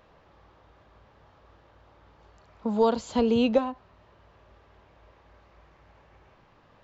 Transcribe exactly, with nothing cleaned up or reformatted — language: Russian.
ворса лига